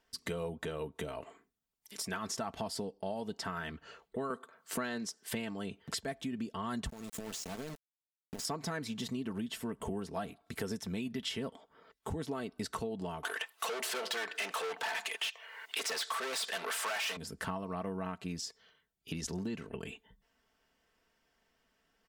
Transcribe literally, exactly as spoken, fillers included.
Go, go, go. It's nonstop hustle all the time. Work, friends, family expect you to be on twenty-four seven. Well, sometimes you just need to reach for a Coors Light because it's made to chill. Coors Light is cold lagered, cold filtered, and cold packaged. It's as crisp and refreshing as the Colorado Rockies. It is literally